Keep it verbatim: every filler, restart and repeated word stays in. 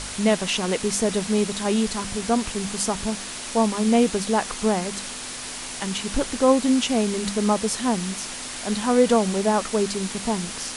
Never shall it be said of me that I eat apple dumpling for supper, while my neighbours lack bread." And she put the golden chain into the mother's hands, and hurried on without waiting for thanks.